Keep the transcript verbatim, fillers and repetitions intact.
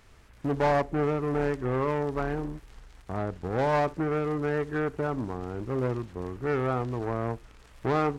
You bought me a little nigger, oh then. I bought me a little nigger to mind a little booger on the well. When